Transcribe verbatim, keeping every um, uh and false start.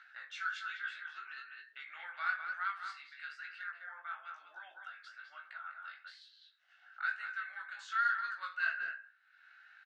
and church leaders included, ignore Bible prophecy because they care more about what the world thinks than what God thinks. I think they're more concerned with what that